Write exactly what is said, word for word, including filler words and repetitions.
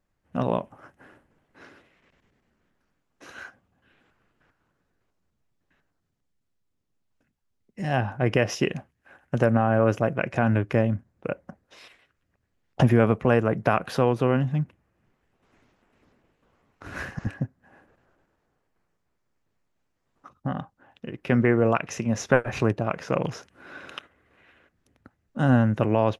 Hello. Yeah, I guess you. I don't know. I always like that kind of game. But have you ever played like Dark Souls or anything? Huh. It can be relaxing, especially Dark Souls. And the lore's